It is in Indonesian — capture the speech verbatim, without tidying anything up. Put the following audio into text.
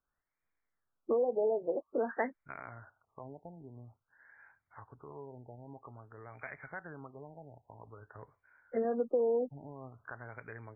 Boleh, boleh, boleh. Silahkan. Nah, soalnya kan gini. Aku tuh rencananya mau ke Magelang. Kayak kakak dari Magelang kan ya, kalau nggak boleh tahu. Iya, betul. Oh, karena kakak dari Magelang.